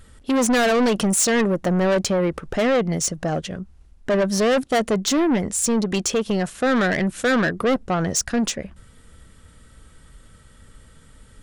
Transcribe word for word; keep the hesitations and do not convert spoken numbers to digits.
He was not only concerned with the military preparedness of Belgium, but observed that the Germans seemed to be taking a firmer and firmer grip on his country.